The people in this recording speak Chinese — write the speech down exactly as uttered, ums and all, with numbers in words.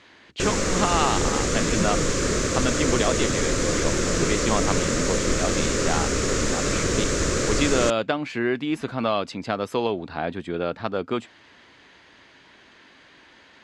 穷哈，但是呢，他们并不了解这位歌手，特别希望他们也能够去了解一下请洽的实力。我记得当时第一次看到请洽的 solo 舞台，就觉得他的歌曲